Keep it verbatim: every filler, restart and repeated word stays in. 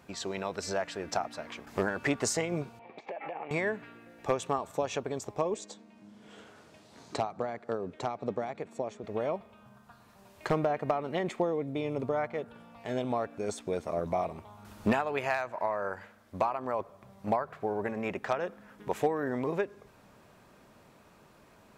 so we know this is actually the top section. We're gonna repeat the same step down here. Post mount flush up against the post. Top bracket, or top of the bracket flush with the rail. Come back about an inch where it would be into the bracket, and then mark this with our bottom. Now that we have our bottom rail marked where we're gonna need to cut it, before we remove it,